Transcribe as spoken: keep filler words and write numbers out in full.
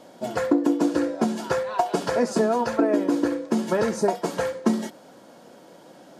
Ese hombre me dice,